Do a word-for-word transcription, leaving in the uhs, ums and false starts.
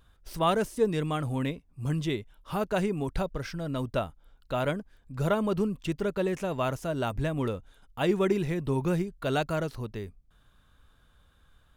स्वारस्य निर्माण होणे म्हणजे हा काही मोठा प्रश्न नव्हता कारण घरामधून चित्रकलेचा वारसा लाभल्यामुळं आईवडील हे दोघंही कलाकारच होते.